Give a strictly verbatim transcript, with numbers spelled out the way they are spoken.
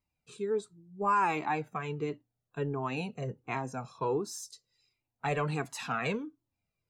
Here's why I find it annoying. And as a host, I don't have time